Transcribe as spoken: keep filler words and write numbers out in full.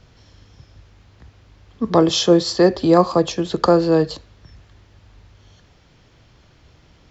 большой сет я хочу заказать